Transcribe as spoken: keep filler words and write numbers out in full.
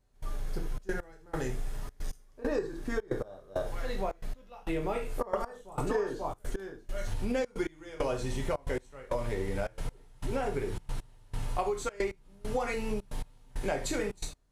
to generate money. It is, it's purely about that. Anyway, good luck to you, mate. Alright, nice one. Cheers. Nice one. Cheers. Nobody realises you can't go straight on here, you know. Nobody. I would say one in, no, two in